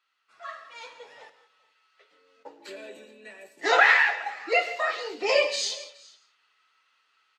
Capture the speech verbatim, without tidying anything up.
You fucking bitch!